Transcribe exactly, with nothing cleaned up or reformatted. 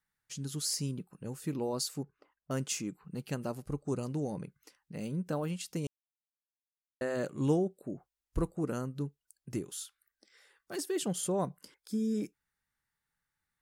o cínico, né, o filósofo antigo, né, que andava procurando o homem. Né? Então a gente tem é, louco procurando Deus. Mas vejam só que